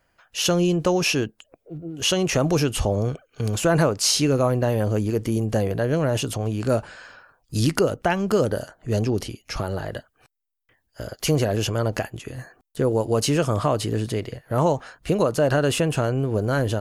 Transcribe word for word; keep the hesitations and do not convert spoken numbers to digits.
声音都是声音全部是从嗯，虽然它有七个高音单元和一个低音单元，但仍然是从一个一个单个的圆柱体传来的。呃，听起来是什么样的感觉？就我我其实很好奇的是这一点。然后苹果在它的宣传文案上